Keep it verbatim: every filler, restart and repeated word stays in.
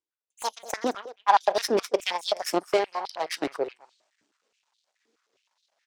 funktionieren, aber stattdessen mit spezialisierter Software gar nicht einschränken.